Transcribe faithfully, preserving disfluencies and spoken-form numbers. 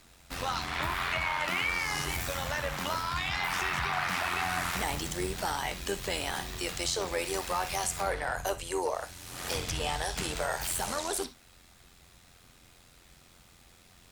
ninety-three point five The Fan, the official radio broadcast partner of your Indiana Fever. Summer was a